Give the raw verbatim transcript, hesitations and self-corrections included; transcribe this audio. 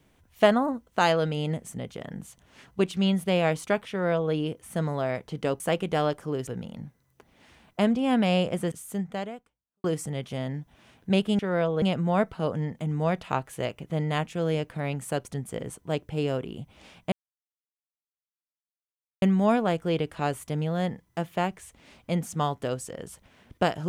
phenylphyllamine which means they are structurally similar to dope psychedelic hallucinamine. M D M A is a synthetic hallucinogen, making it more potent and more toxic than naturally occurring substances like peyote, and more likely to cause stimulant effects in small doses. But